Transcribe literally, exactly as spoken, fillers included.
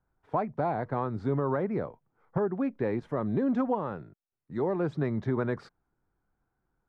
Fight Back on Zoomer Radio. Heard weekdays from noon to one. You're listening to an ex...